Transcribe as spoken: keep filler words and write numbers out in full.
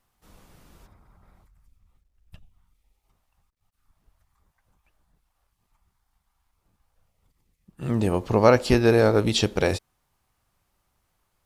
Devo provare a chiedere alla vicepresidente.